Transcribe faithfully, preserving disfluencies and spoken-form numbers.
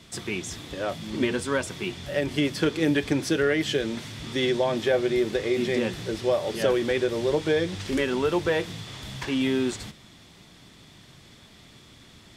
recipes. Yeah. He made us a recipe. And he took into consideration the longevity of the aging as well. Yeah. So he made it a little big. He made it a little big. He used